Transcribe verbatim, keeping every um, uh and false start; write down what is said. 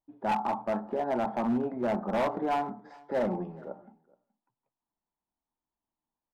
Appartiene alla famiglia Grotrian-Steinweg.